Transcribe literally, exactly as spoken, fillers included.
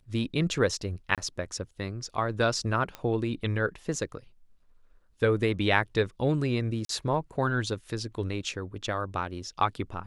The interesting aspects of things are thus not wholly inert physically, though they be active only in the small corners of physical nature which our bodies occupy.